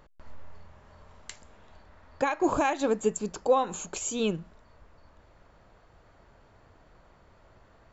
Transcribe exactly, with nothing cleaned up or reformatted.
как ухаживать за цветком фуксин